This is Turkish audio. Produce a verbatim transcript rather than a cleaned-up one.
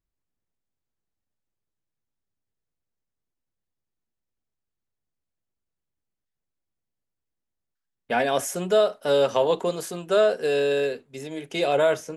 Yani aslında e, hava konusunda e, bizim ülkeyi ararsın.